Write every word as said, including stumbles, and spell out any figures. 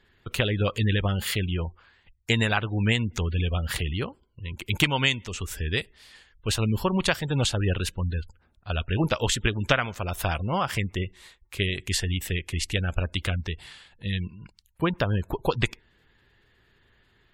que ha leído en el Evangelio, en el argumento del Evangelio? ¿En qué momento sucede? Pues a lo mejor mucha gente no sabría responder a la pregunta. O si preguntáramos al azar, ¿no?, a gente que, que se dice cristiana practicante, eh, cuéntame, cu- cu- de